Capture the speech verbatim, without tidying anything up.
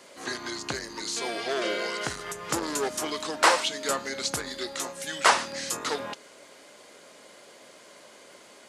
In this game is so hard. World full of corruption got me in a state of confusion.